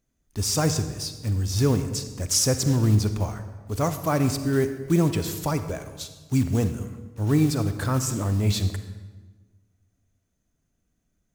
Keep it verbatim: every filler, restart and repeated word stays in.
Decisiveness and resilience that sets Marines apart. With our fighting spirit, we don't just fight battles, we win them. Marines are the constant our nation